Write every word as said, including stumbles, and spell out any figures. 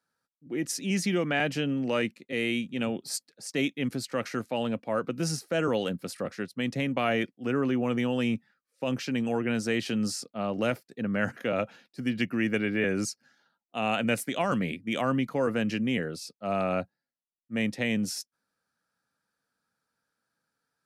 it's easy to imagine like a, you know, st- state infrastructure falling apart, but this is federal infrastructure. It's maintained by literally one of the only functioning organizations uh, left in America to the degree that it is. Uh, and that's the Army. The Army Corps of Engineers uh, maintains